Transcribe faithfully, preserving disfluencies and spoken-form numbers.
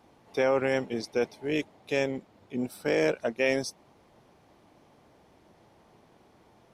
Theorem is that we can infer against